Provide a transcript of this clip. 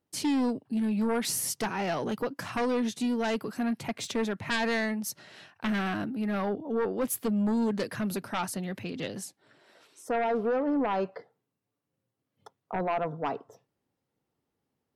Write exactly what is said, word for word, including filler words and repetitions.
to, you know, your style. Like, what colors do you like? What kind of textures or patterns? Um, you know, what's the mood that comes across in your pages? So I really like a lot of white.